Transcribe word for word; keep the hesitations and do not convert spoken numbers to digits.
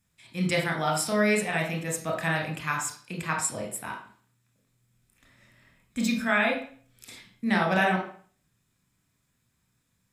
in different love stories. And I think this book kind of encaps- encapsulates that. Did you cry? No, but I don't.